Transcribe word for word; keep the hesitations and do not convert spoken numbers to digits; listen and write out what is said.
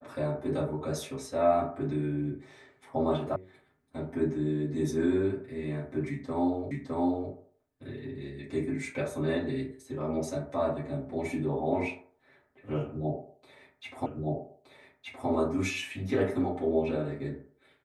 Après un peu d'avocat sur ça, un peu de fromage à tarte, un peu de des œufs et un peu du thon du thon et quelques touches personnelles et c'est vraiment sympa avec un bon jus d'orange. Vraiment, je prends bon, je prends ma douche, je file directement pour manger avec elle.